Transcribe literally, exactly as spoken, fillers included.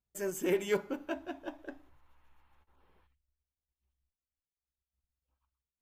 ¿Es en serio?